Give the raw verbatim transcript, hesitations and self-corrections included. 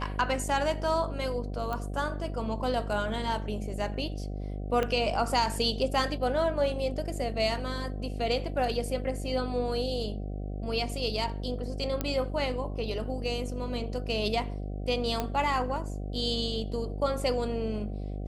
A pesar de todo, me gustó bastante cómo colocaron a la princesa Peach, porque, o sea, sí que estaban tipo, no, el movimiento que se vea más diferente, pero ella siempre ha sido muy, muy así. Ella incluso tiene un videojuego que yo lo jugué en su momento, que ella tenía un paraguas y tú con según